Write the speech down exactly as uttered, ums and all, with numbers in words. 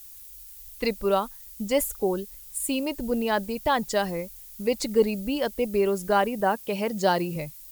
ਤ੍ਰਿਪੁਰਾ, ਜਿਸ ਕੋਲ ਸੀਮਿਤ ਬੁਨਿਆਦੀ ਢਾਂਚਾ ਹੈ, ਵਿੱਚ ਗ਼ਰੀਬੀ ਅਤੇ ਬੇਰੁਜ਼ਗਾਰੀ ਦਾ ਕਹਿਰ ਜਾਰੀ ਹੈ।